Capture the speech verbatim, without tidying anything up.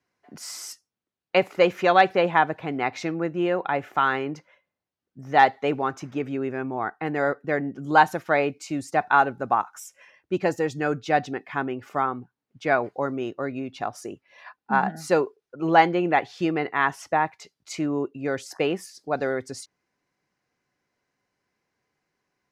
if they feel like they have a connection with you, I find that they want to give you even more, and they're they're less afraid to step out of the box because there's no judgment coming from Joe or me or you, Chelsea. Mm-hmm. Uh, so lending that human aspect to your space, whether it's a